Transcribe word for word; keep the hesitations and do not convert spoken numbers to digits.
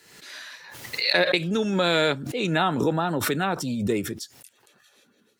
Uh, ik noem uh, één naam, Romano Venati, David.